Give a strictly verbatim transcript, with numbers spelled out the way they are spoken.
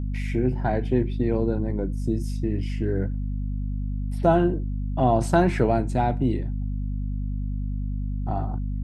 十台 G P U 的那个机器是三呃三十万加币啊。